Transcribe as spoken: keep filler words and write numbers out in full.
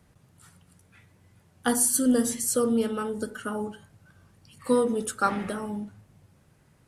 As soon as he saw me among the crowd, he called me to come down.